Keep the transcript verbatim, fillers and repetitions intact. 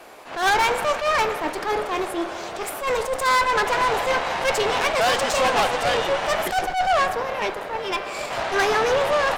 Thank you so much. Thank you.